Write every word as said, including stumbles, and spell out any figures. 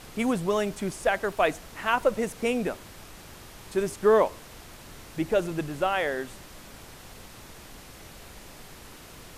he was willing to sacrifice half of his kingdom to this girl because of the desires